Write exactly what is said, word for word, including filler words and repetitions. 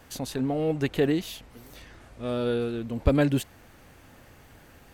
essentiellement décalé, euh, donc pas mal de